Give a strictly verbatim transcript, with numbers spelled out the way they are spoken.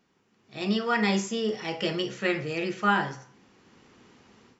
Anyone I see, I can make friend very fast.